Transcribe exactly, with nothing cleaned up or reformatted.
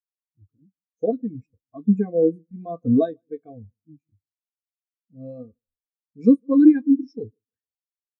Okay? Foarte mișto. Atunci am auzit prima dată live pe caun. Uh, jos pălăria pentru show.